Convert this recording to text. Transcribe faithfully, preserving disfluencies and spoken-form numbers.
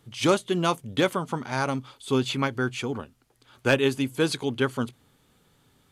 just enough different from Adam so that she might bear children. That is the physical difference.